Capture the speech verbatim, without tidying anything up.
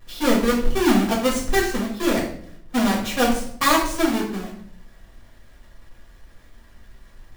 Hear the opinion of this person here, whom I trust absolutely.